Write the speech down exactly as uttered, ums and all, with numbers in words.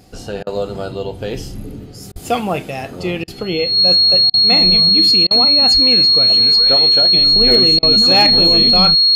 Say hello to my little face. Something like that, dude. It's pretty. That that man, you've you've seen it. Why are you asking me these questions? I'm just double checking. You clearly know exactly what I'm talking.